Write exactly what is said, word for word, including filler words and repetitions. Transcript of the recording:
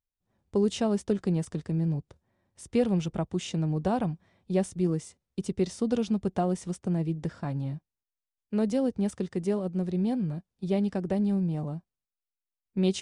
Получалось только несколько минут. С первым же пропущенным ударом я сбилась и теперь судорожно пыталась восстановить дыхание. Но делать несколько дел одновременно я никогда не умела. Меч